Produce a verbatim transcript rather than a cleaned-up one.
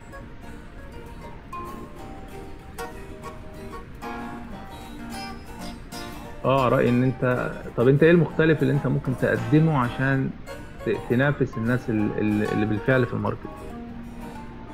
اه رأيي ان انت، طب انت ايه المختلف اللي انت ممكن تقدمه عشان ت- تنافس الناس ال- ال- اللي بالفعل في الماركت؟